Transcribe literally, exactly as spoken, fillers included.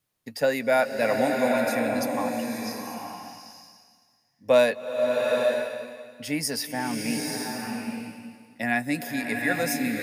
to tell you about that I won't go into in this podcast. But Jesus found me. And I think he, if you're listening to